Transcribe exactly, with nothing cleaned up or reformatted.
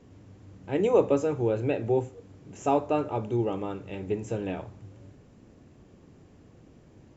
I knew a person who has met both Sultan Abdul Rahman and Vincent Leow